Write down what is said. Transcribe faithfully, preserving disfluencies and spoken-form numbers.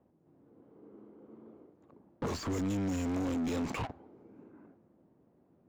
Позвони моему агенту.